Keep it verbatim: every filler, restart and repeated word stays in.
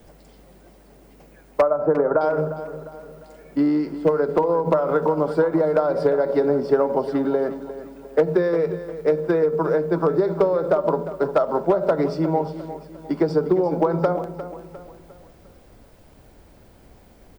para celebrar y sobre todo para reconocer y agradecer a quienes hicieron posible este, este, este proyecto, esta, esta propuesta que hicimos y que se tuvo en cuenta.